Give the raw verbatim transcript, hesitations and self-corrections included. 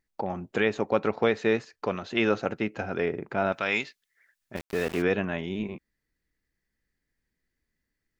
con tres o cuatro jueces conocidos, artistas de cada país, este, deliberen ahí